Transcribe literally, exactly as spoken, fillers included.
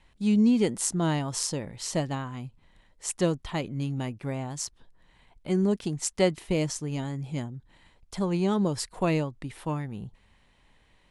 "You needn't smile, sir," said I, still tightening my grasp, and looking steadfastly on him till he almost quailed before me.